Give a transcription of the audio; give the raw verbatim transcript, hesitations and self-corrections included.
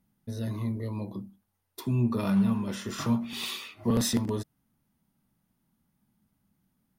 Nizzo nk'ingwe mu gutunganya amashusho, basimbuza